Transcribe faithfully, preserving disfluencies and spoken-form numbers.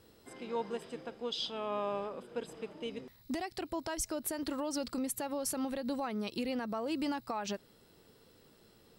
В області також в перспективі. Директор Полтавського центру розвитку місцевого самоврядування Ірина Балибіна каже,